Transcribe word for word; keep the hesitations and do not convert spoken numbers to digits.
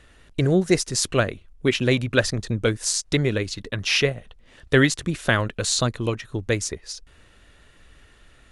In all this display, which Lady Blessington both stimulated and shared, there is to be found a psychological basis.